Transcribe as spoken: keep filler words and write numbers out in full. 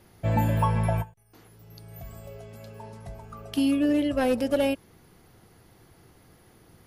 കീഴൂരിൽ വൈദ്യുത ലൈൻ